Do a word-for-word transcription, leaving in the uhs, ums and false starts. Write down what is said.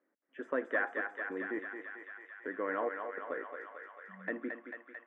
just like gases do. They're going all over the place. And be